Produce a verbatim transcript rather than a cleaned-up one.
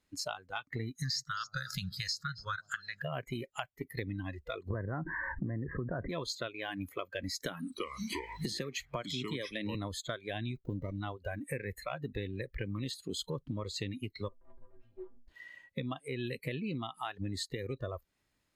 sal dak li instab f'inkjesta dwar allegati atti kriminali tal-gwerra minn soldati Awstraljani fl-Afganistan. Iż-żewġ partiti ewlenin Awstraljani kundannaw dan ir-ritratt bil-Prim Ministru Scott Morrison jitlob. Imma il-kellima għall-Ministeru tal-